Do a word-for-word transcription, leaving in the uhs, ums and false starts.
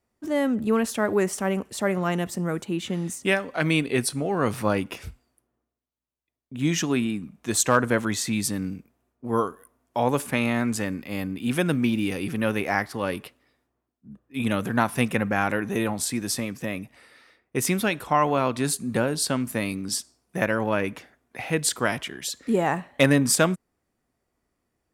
them? You want to start with starting starting lineups and rotations? Yeah, I mean, it's more of like usually the start of every season where all the fans and, and even the media, even though they act like, you know, they're not thinking about it or they don't see the same thing. It seems like Carlisle just does some things that are like head scratchers. Yeah. And then some